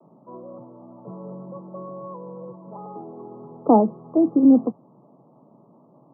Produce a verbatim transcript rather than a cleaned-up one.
Так, спасибо.